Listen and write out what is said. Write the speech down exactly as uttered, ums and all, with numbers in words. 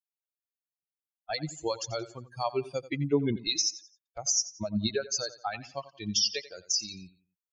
Ein Vorteil von Kabelverbindungen ist, dass man jederzeit einfach den Stecker ziehen